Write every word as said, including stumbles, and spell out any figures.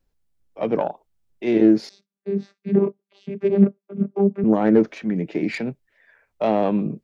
of it all is keeping an open line of communication. Um,